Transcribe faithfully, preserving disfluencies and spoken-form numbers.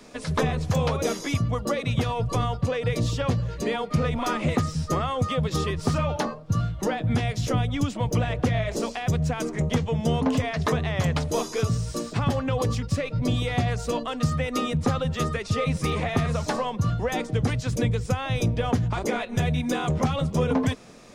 Fast forward, got beef with radio if I don't play they show. They don't play my hits, well, I don't give a shit. So, Rap Max try and use my black ass so advertisers can give them more cash for ads. Fuckers, I don't know what you take me as or understand the intelligence that Jay-Z has. I'm from rags, the richest niggas, I ain't dumb. I got ninety-nine problems, but a bitch